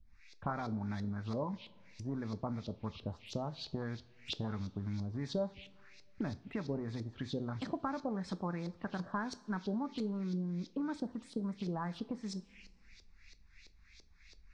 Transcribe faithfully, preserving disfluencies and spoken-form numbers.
Χαρά μου να είμαι εδώ. Δούλευα πάντα τα podcast σας και χαίρομαι που είμαι μαζί σας. Ναι, τι απορίες έχεις, Χρυσέλα? Έχω πάρα πολλές απορίες. Καταρχάς, να πούμε ότι είμαστε αυτή τη στιγμή στη Λάχη και συζητάμε